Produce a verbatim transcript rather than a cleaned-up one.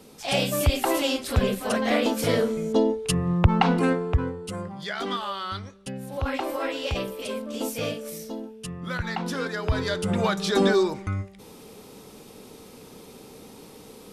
eight sixteen twenty-four thirty-two. Yeah, man. forty forty-eight fifty-six. Learn it to you when you do what you do.